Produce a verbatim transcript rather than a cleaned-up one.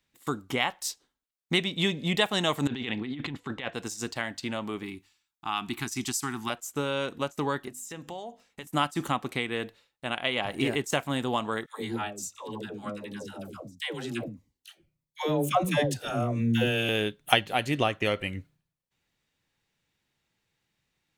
forget. Maybe you you definitely know from the beginning, but you can forget that this is a Tarantino movie um, because he just sort of lets the lets the work. It's simple. It's not too complicated. And I, yeah, yeah, it's definitely the one where, where he hides a little bit more than he does in other films. Dave, what do you think? Well, fun fact, um, uh, I I did like the opening